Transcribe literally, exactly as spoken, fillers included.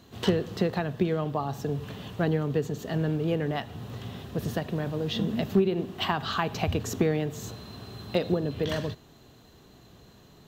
to, to kind of be your own boss and run your own business. And then the internet was the second revolution. Mm-hmm. If we didn't have high-tech experience, it wouldn't have been able to.